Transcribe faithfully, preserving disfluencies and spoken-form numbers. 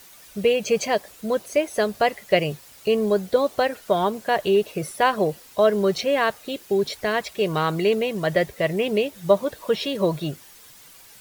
बेझिझक मुझसे संपर्क करें, इन मुद्दों पर फॉर्म का एक हिस्सा हो और मुझे आपकी पूछताछ के मामले में मदद करने में बहुत खुशी होगी।